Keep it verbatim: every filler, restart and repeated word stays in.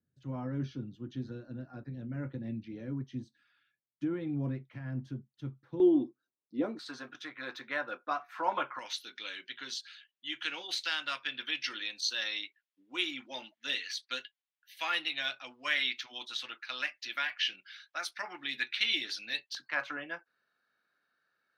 to Our Oceans, which is a, an, I think an American N G O, which is doing what it can to to pull youngsters in particular together, but from across the globe, because you can all stand up individually and say, we want this, but finding a, a way towards a sort of collective action, that's probably the key, isn't it, Katerina?